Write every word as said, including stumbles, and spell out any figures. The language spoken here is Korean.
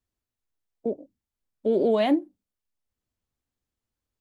오 오오엔?